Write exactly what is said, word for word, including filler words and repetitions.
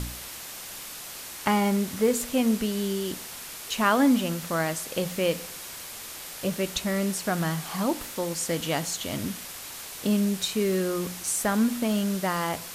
And this can be challenging for us if it if it turns from a helpful suggestion into something that